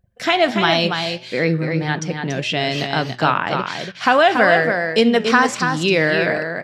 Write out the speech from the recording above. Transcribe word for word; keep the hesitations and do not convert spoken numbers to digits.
kind of kind my, of my very, very romantic, romantic notion, notion of God. Of God. However, However, in the past, in the past year, year